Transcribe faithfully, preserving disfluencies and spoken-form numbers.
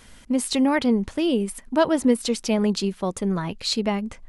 "Mister Norton, please, what was Mister Stanley G. Fulton like?" she begged.